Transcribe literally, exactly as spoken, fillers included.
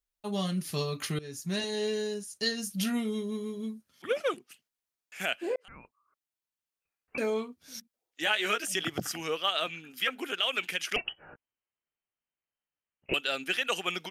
I want for Christmas is Drew. Hallo. Ja, ihr hört es hier, liebe Zuhörer. Ähm, wir haben gute Laune im Catch Club. Und ähm, wir reden auch über eine gute